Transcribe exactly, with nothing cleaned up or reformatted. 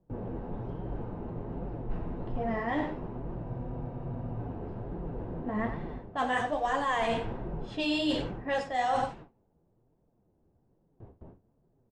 โอเคนะนะต่อมาเขาบอกว่าอะไร she herself